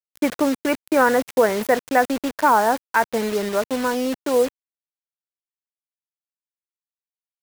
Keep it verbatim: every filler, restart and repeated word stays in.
circunscripciones pueden ser clasificadas atendiendo a su magnitud